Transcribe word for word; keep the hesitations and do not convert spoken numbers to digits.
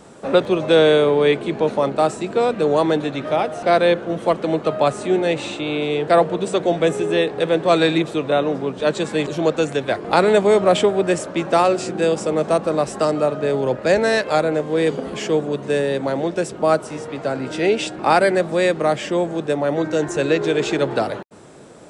Alături de o echipă fantastică, de oameni dedicați, care pun foarte multă pasiune și care au putut să compenseze eventuale lipsuri de-a lungul acestei jumătăți de veac. Are nevoie Brașovul de spital și de o sănătate la standarde europene, are nevoie Brașovul de mai multe spații spitalicești, are nevoie Brașovul de mai multă înțelegere și răbdare.